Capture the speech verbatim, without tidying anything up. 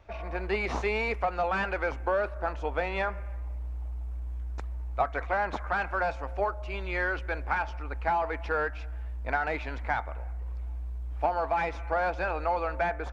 Washington, D C, from the land of his birth, Pennsylvania, Doctor Clarence Cranford has for fourteen years been pastor of the Calvary Church in our nation's capital. Former Vice President of the Northern Baptist